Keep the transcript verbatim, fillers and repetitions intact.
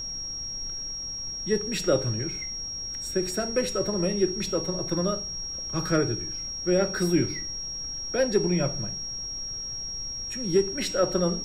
yetmiş ile atanıyor. seksen beş ile atanamayan yetmiş ile atan, atanana hakaret ediyor. Veya kızıyor. Bence bunu yapmayın. Çünkü yetmiş ile atanan